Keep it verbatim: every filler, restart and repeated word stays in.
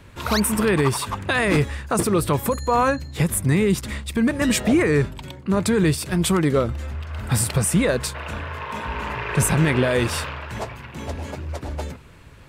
Konzentrier dich. Hey, hast du Lust auf Football? Jetzt nicht. Ich bin mitten im Spiel. Natürlich, entschuldige. Was ist passiert? Das haben wir gleich.